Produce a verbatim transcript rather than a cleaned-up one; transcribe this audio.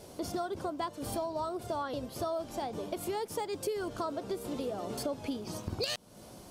The snow to come back for so long, so I am so excited. If you're excited too, comment this video. So peace.